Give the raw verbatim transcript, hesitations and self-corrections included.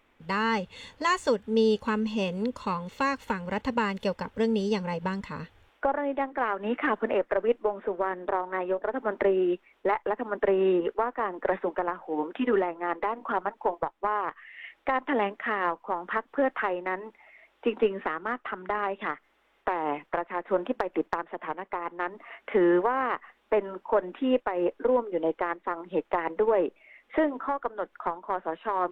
ได้ล่าสุดมีความเห็นของฝากฝั่งรัฐบาลเกี่ยวกับเรื่องนี้อย่างไรบ้างคะกรณีดังกล่าวนี้ค่ะพลเอกประวิตร วงษ์สุวรรณรองนายกรัฐมนตรีและรัฐมนตรีว่าการกระทรวงกลาโหมที่ดูแลงานด้านความมั่นคงบอกว่าการแถลงข่าวของพรรคเพื่อไทยนั้นจริงๆสามารถทำได้ค่ะแต่ประชาชนที่ไปติดตามสถานการณ์นั้นถือว่าเป็นคนที่ไปร่วมอยู่ในการฟังเหตุการณ์ด้วยซึ่งข้อกำหนดของคสช.